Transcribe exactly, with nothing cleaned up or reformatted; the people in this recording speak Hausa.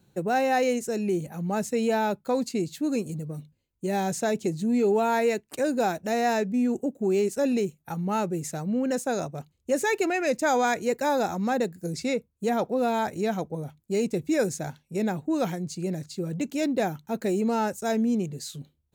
Da baya ya yi tsalle, amma sai ya kauce curin inibin. Ya sake juyowa ya ƙirga ɗaya biyu uku ya yi tsalle, amma bai samu nasara ba. Ya sake maimaitawa ya ƙara, amma daga ƙarshe ya haƙura ya haƙura. Ya yi tafiyarsa yana hura hanci yana cewa duk yadda aka yi ma tsami ne da su.